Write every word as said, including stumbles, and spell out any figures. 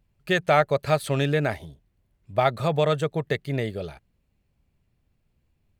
ଲୋକେ ତା' କଥା ଶୁଣିଲେ ନାହିଁ, ବାଘ ବରଜକୁ ଟେକି ନେଇଗଲା ।